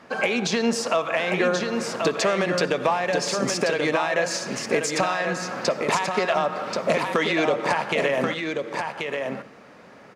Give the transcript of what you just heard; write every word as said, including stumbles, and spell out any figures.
Agents of anger, Agents of determined anger, to divide us instead of unite us. It's time to pack it up and for you to pack it in. For you to pack it in.